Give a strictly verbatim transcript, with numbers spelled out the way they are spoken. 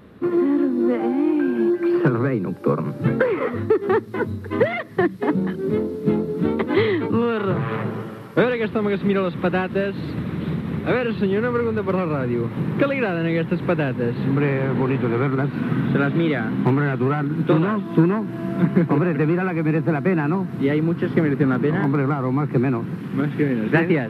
Servei. Servei nocturn. Burro. A veure aquest home que es mira les patates. A veure, senyor, una pregunta per la ràdio. Què li agraden aquestes patates? Hombre, bonito de verlas. Se las mira. Hombre, natural. ¿Tú no? ¿Tú no? Hombre, te mira la que merece la pena, ¿no? Y hay muchas que merecen la pena. Hombre, claro, más que menos. Más que menos. Gracias.